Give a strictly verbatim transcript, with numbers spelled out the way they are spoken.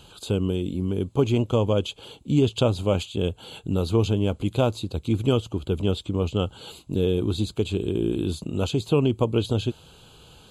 chcemy im podziękować i jest czas właśnie na złożenie aplikacji, takich wniosków. Te wnioski można uzyskać z naszej strony i pobrać z naszych